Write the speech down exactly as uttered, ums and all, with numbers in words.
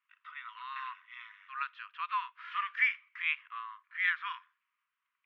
놀랐죠. 저도 저는 귀, 귀, 어, 귀에서